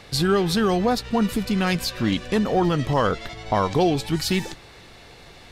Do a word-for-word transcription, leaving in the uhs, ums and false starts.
zero zero West one hundred fifty-ninth Street in Orland Park. Our goal is to exceed